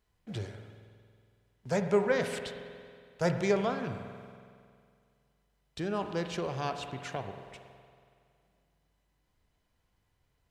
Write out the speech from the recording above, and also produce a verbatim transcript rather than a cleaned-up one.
do. They'd be bereft. They'd be alone. Do not let your hearts be troubled.